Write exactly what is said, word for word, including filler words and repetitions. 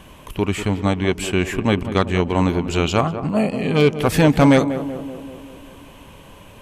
który się znajduje przy siódmej Brygadzie Obrony Wybrzeża. No i trafiłem tam